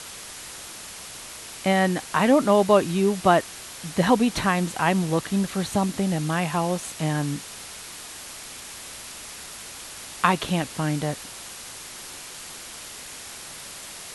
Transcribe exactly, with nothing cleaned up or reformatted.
And I don't know about you, but there'll be times I'm looking for something in my house and I can't find it.